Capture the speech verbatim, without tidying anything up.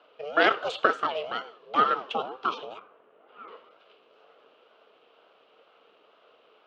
Markus performa dalam contoh ini.